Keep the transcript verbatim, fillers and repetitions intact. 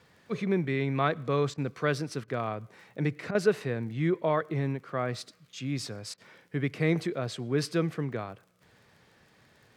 no human being might boast in the presence of God, and because of him you are in Christ Jesus, who became to us wisdom from God.